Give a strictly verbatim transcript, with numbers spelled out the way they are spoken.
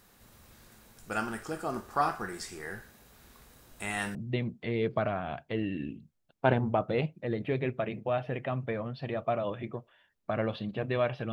But I'm going to click on the properties here. And de, eh, para, el, para Mbappé, el hecho de que el París pueda ser campeón sería paradójico. Para los hinchas de Barcelona